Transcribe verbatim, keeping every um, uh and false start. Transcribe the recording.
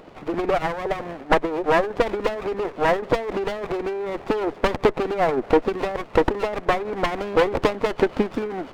दिलेल्या अहवालामध्ये वाळूच्या लिलाव गेले वाळूच्या लिलाव गेल्याचे स्पष्ट केले आहे. तहसीलदार तहसीलदार बाई माने वरिष्ठांच्या चुकीची